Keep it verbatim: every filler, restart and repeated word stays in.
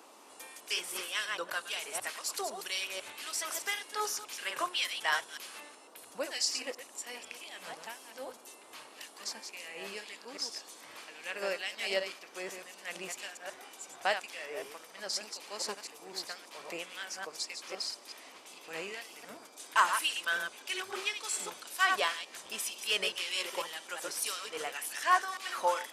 Deseando cambiar esta costumbre, los expertos recomiendan. Bueno, decir, ¿sabes qué? Anotando las cosas que a ellos les gustan. A lo largo del año ya te puedes tener una lista simpática de por lo menos cinco cosas que les gustan, o temas, conceptos, y por ahí darle, ¿no? Afirma que los muñecos nunca fallan, y si tienen que ver con la profesión del agasajado, mejor.